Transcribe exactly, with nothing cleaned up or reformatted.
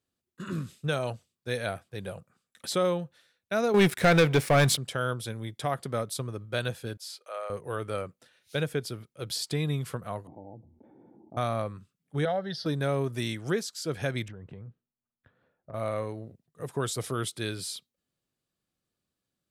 No, they uh, they don't. So now that we've kind of defined some terms and we talked about some of the benefits uh, or the benefits of abstaining from alcohol, um, we obviously know the risks of heavy drinking. Uh, of course, the first is